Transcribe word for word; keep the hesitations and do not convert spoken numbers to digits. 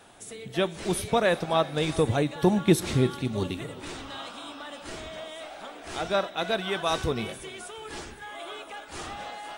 जब उस पर एतमाद नहीं तो भाई तुम किस खेत की मूली हो। अगर अगर ये बात होनी है